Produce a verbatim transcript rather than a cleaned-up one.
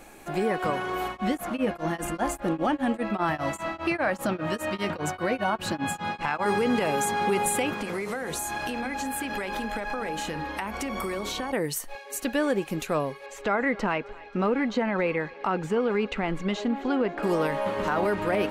Vehicle. This vehicle has less than one hundred miles. Here are some of this vehicle's great options. Power windows with safety reverse, emergency braking preparation, active grille shutters, stability control, starter type, motor generator, auxiliary transmission fluid cooler, power brakes.